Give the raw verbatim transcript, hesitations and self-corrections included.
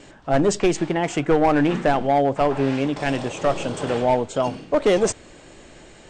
Uh, in this case, we can actually go underneath that wall without doing any kind of destruction to the wall itself. Okay, in this